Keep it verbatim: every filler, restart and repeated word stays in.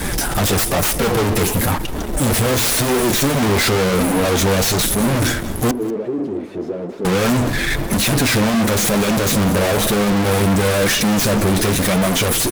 acest pas pe Politehnica. A fost extrem de ușor, aș vrea să spun. Ich hatte schon das Talent, das man brauchte, um in der Stundenzahl Polytechniker-Mannschaft